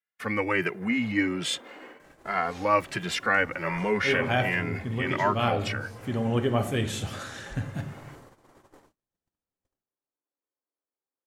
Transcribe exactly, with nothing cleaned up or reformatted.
from the way that we use uh, love to describe an emotion in, in our culture. If you don't want to look at my face.